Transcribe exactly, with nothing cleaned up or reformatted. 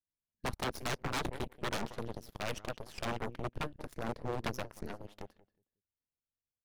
Nach dem Zweiten Weltkrieg wurde anstelle des Freistaates Schaumburg-Lippe das Land Niedersachsen errichtet.